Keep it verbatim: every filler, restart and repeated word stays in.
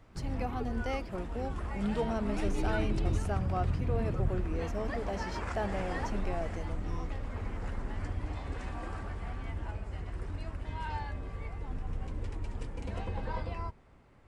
챙겨 하는데 결국 운동하면서 쌓인 젖산과 피로 회복을 위해서 또다시 식단을 챙겨야 되는 이